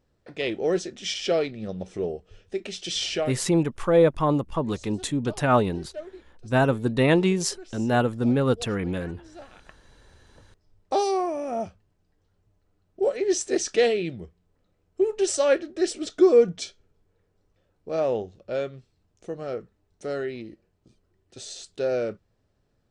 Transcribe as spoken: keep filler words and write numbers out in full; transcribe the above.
game, or is it just shiny on the floor? I think it's just shiny. They seem to prey upon the public in two battalions, that of the dandies and that of the military men. Ah! What is this game? Who decided this was good? Well, um, from a very disturbed